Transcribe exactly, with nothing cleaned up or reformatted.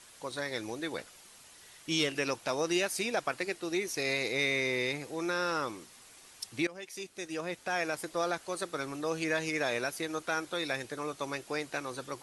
cosas en el mundo y bueno. Y el del octavo día, sí, la parte que tú dices, es eh, una... Dios existe, Dios está, Él hace todas las cosas, pero el mundo gira, gira, Él haciendo tanto y la gente no lo toma en cuenta, no se preocupa.